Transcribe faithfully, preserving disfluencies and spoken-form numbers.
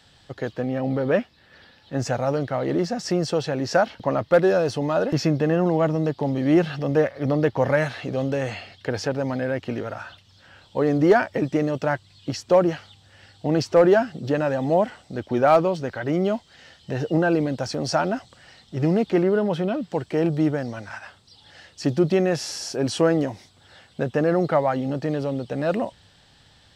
que tenía un bebé encerrado en Caballeriza, sin socializar, con la pérdida de su madre y sin tener un lugar donde convivir, donde, donde correr y donde crecer de manera equilibrada. Hoy en día él tiene otra historia, una historia llena de amor, de cuidados, de cariño, de una alimentación sana y de un equilibrio emocional, porque él vive en manada. Si tú tienes el sueño de tener un caballo y no tienes dónde tenerlo,